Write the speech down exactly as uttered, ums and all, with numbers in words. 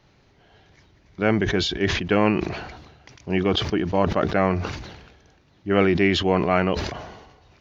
them, because if you don't, when you go to put your board back down, your L E Ds won't line up